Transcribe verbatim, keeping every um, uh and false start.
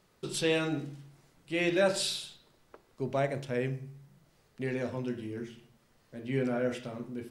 Saying, Gay, let's go back in time nearly a hundred years, and you and I are standing before